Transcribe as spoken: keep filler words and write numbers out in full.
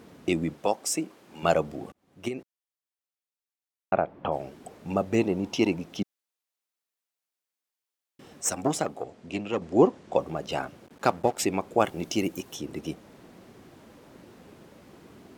ewi boksi marabuor. Gin maratong' ma bende nitiere gi kit sambusa go gin rabuor kod majan, ka boksi makwar nitiere e kindgi.